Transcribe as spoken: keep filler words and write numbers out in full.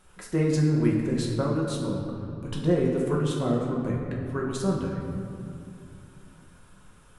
Six days in the week they spouted smoke, but today the furnace fires were baked, for it was Sunday.